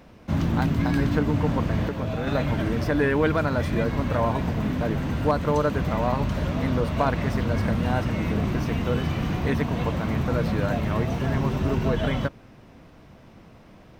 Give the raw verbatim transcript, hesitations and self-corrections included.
han, han hecho algún comportamiento contrario a la convivencia, le devuelvan a la ciudad con trabajo comunitario. Cuatro horas de trabajo en los parques, en las cañadas, en diferentes sectores, ese comportamiento de la ciudadanía. Hoy tenemos un grupo de treinta